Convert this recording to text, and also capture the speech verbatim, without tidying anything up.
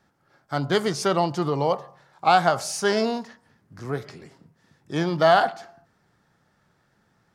And David said unto the Lord, I have sinned greatly in that